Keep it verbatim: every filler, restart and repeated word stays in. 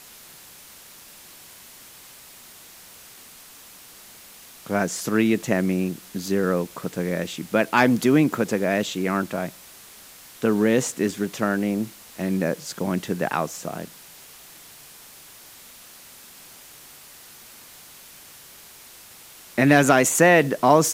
Class three Atemi, zero Kotagaeshi. But I'm doing Kotagaeshi, aren't I? The wrist is returning and it's going to the outside. And as I said, also